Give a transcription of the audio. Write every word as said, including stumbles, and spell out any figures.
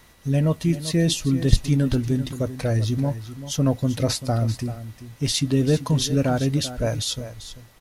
Le notizie sul destino del ventiquattresimo sono contrastanti e si deve considerare disperso.